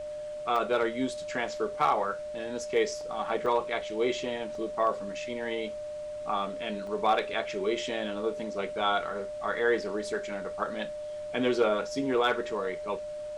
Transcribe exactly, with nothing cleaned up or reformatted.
uh, that are used to transfer power, and in this case uh, hydraulic actuation, fluid power for machinery, um, and robotic actuation and other things like that are, are areas of research in our department. And there's a senior laboratory called